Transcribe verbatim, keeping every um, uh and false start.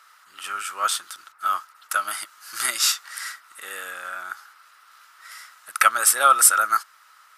جورج واشنطن. اه تمام ماشي. اه... هتكمل اسئله ولا اسال انا؟